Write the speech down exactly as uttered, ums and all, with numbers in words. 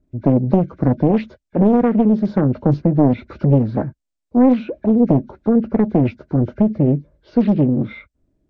da DECO Proteste, a maior organização de consumidores portuguesa. Hoje, em deco ponto proteste ponto pt, sugerimos